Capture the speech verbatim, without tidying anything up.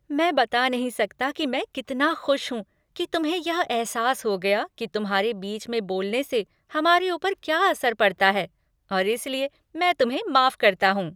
मैं बता नहीं सकता कि मैं कितना खुश हूँ कि तुम्हें यह एहसास हो गया कि तुम्हारे बीच में बोलने से हमारे ऊपर क्या असर पड़ता है और इसलिए मैं तुम्हें माफ करता हूँ।